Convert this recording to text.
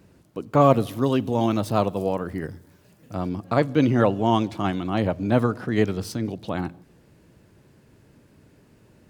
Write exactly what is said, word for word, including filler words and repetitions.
But God is really blowing us out of the water here. Um, I've been here a long time, and I have never created a single plant.